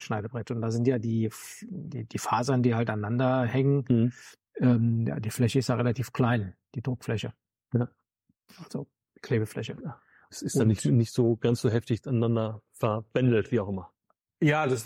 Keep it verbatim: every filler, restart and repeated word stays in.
Schneidebrett. Und da sind ja die, die, die Fasern, die halt aneinander hängen. Mhm. Ähm, ja, die Fläche ist ja relativ klein, die Druckfläche. Ja. Also Klebefläche. Ja. Es ist dann nicht, nicht so ganz so heftig aneinander verbändelt, wie auch immer. Ja, das